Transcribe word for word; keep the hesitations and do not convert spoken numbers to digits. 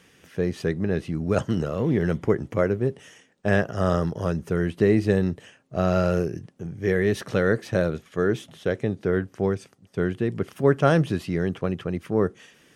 Faith segment, as you well know. You're an important part of it uh, um, on Thursdays. And uh, various clerics have first, second, third, fourth Thursday, but four times this year in twenty twenty-four.